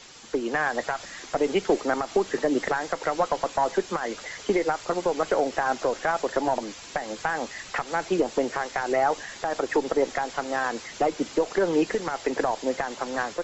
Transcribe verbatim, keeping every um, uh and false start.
ปีหน้านะครับประเด็นที่ถูกนำมาพูดถึงกันอีกครั้งก็เพราะว่ากกต.ชุดใหม่ที่ได้รับพระบรมราชโองการโปรดเกล้าโปรดกระหม่อมแต่งตั้งทำหน้าที่อย่างเป็นทางการแล้วได้ประชุมเตรียมการทำงานและหยิบยกเรื่องนี้ขึ้นมาเป็นกรอบในการทำงาน